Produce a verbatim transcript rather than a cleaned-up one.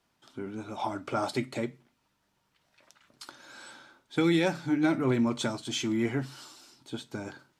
So there's a hard plastic type. So yeah, not really much else to show you here. Just uh,